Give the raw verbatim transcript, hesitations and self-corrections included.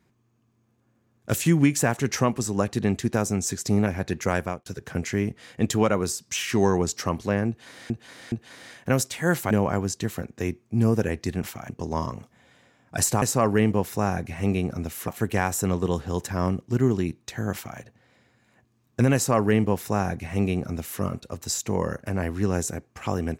A few weeks after Trump was elected in two thousand sixteen, I had to drive out to the country into what I was sure was Trump land. And I was terrified. No, I was different. They know that I didn't belong. I stopped. I saw a rainbow flag hanging on the front for gas in a little hill town, literally terrified. And then I saw a rainbow flag hanging on the front of the store, and I realized I probably meant